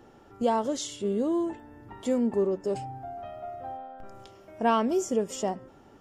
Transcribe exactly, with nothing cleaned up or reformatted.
Yağış yuyur, gün qurudur. Ramiz Rövşən.